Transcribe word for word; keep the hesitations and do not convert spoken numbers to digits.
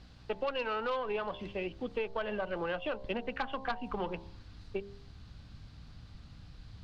se ponen o no, digamos, si se discute cuál es la remuneración. En este caso casi como que... Eh,